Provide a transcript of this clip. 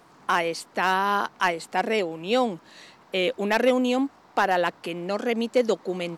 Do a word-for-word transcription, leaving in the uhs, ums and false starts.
a esta, a esta reunión, eh, una reunión para la que no remite documentación